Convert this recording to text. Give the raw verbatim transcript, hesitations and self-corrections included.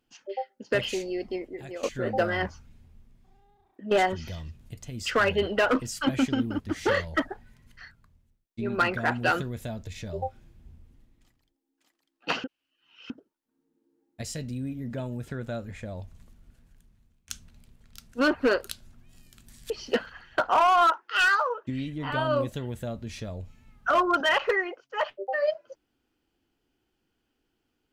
Especially you, you're, you're the ultimate dumbass. Yes. Gum. It tastes Trident dumb, dumb. Especially with the shell. Do you Minecraft dumb. With or without the shell? I said, do you eat your gum with or without the shell? Oh, ow! Do you eat your ow. gum with or without the shell? Oh, that hurts! That hurts!